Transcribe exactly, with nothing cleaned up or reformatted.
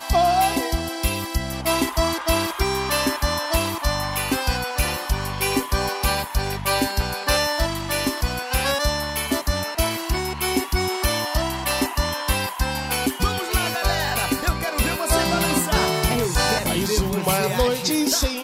Vamos lá, galera, eu quero ver você balançar. Eu quero ver você. Mais uma noite sem